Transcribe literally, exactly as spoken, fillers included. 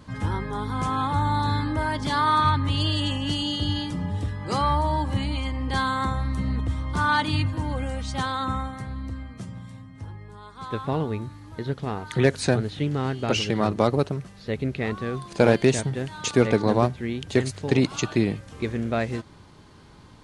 Namaham bhajami Govindam Adipurusham. The following is a class Лекция по Шримад Бхагаватам, вторая песня, четвертая глава, текст три четыре.